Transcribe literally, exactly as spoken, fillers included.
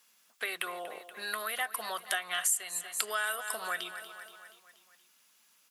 pero no era como tan acentuado como el